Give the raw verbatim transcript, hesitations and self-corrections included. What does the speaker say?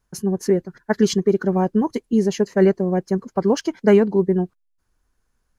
цвета. Отлично перекрывает ногти и за счет фиолетового оттенка в подложке дает глубину.